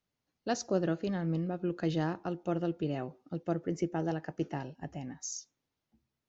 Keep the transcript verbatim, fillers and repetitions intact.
L'esquadró finalment va bloquejar el port del Pireu, el port principal de la capital, Atenes.